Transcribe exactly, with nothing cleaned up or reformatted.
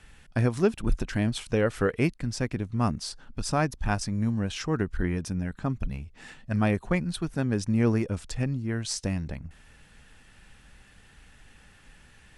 I have lived with the tramps there for eight consecutive months, besides passing numerous shorter periods in their company, and my acquaintance with them is nearly of ten years' standing.